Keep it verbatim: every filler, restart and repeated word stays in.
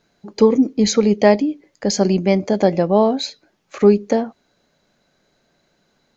Nocturn i solitari que s'alimenta de llavors, fruita.